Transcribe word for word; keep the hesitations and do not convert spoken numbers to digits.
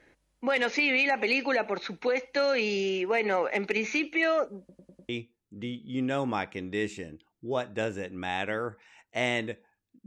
Bueno, sí, vi la película, por supuesto, y bueno, en principio... Do you know my condition? What does it matter? And